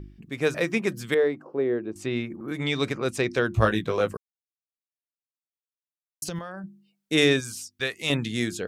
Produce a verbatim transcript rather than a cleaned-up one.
Because I think it's very clear to see when you look at, let's say, third-party delivery. Customer is the end user.